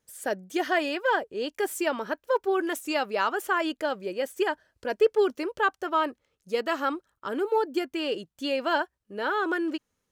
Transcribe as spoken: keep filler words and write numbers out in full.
सद्यः एव एकस्य महत्त्वपूर्णस्य व्यावसायिकव्ययस्य प्रतिपूर्तिं प्राप्तवान्, यदहम् अनुमोद्यते इत्येव न अमन्वि।